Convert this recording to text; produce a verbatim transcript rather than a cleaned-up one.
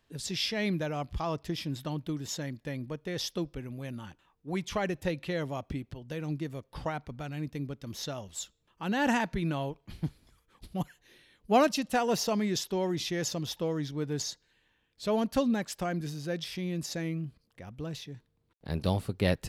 It's a shame that our politicians don't do the same thing, but they're stupid and we're not. We try to take care of our people. They don't give a crap about anything but themselves. On that happy note, why don't you tell us some of your stories, share some stories with us. So until next time, this is Ed Sheehan saying, God bless you. And don't forget